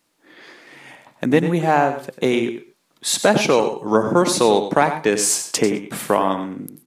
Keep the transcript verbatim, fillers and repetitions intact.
And then we have a special rehearsal practice tape from